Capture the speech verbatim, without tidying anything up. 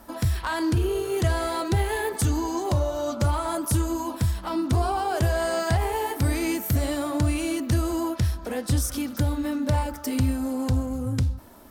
I need a man to hold on to. I'm bored of everything we do, but I just keep coming back to you.